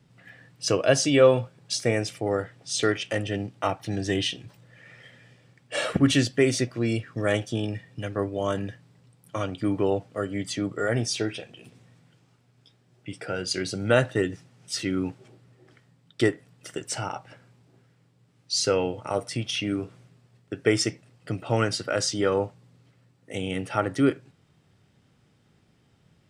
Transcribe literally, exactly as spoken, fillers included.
So S E O stands for search engine optimization, which is basically ranking number one on Google or YouTube or any search engine, because there's a method to get to the top. So I'll teach you the basic components of S E O and how to do it.